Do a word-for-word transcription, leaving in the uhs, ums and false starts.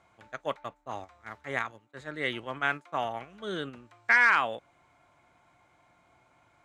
ผมจะกดตอบสองครับขยะผมจะเฉลี่ยอยู่ประมาณ สองหมื่นเก้าพัน